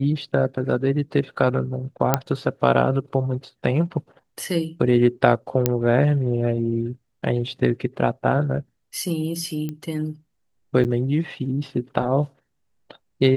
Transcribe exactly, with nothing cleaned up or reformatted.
artista, apesar dele ter ficado num quarto separado por muito tempo, Sei. por ele estar com o verme, aí a gente teve que tratar, né? Sim, sim, entendo. Foi bem difícil e tal.